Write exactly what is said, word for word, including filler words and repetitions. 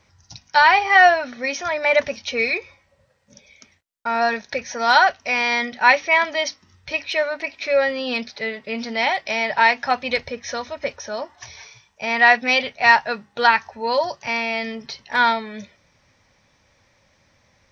I have recently made a picture out of pixel art, and I found this picture of a picture on the inter internet, and I copied it pixel for pixel, and I've made it out of black wool, and um